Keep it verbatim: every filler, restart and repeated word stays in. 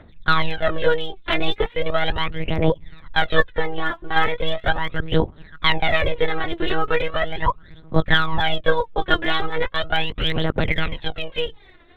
ఆయుధంలోని అనేక సినిమాల మాదిరిగానే అశోక్ కన్య భారతీయ సమాజంలో అంటరానితనమని పిలువబడే వాళ్ళలో ఒక అమ్మాయితో ఒక బ్రాహ్మణ అబ్బాయి ప్రేమలో పడడాన్ని చూపించి